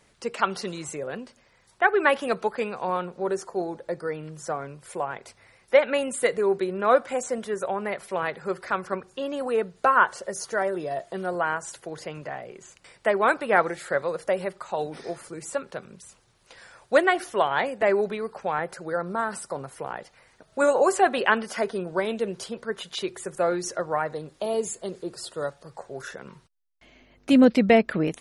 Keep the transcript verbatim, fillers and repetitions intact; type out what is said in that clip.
to come to New Zealand, they'll be making a booking on what is called a green zone flight. That means that there will be no passengers on that flight who have come from anywhere but Australia in the last fourteen days. They won't be able to travel if they have cold or flu symptoms. When they fly, they will be required to wear a mask on the flight. We will also be undertaking random temperature checks of those arriving as an extra precaution. Timothy Beckwith,